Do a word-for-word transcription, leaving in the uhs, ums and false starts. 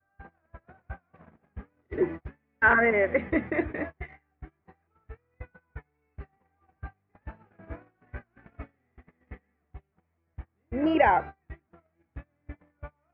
A ver. Mira,